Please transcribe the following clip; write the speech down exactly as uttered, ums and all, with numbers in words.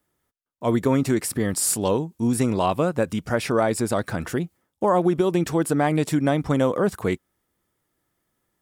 Are we going to experience slow, oozing lava that depressurizes our country? Or are we building towards a magnitude nine point oh earthquake?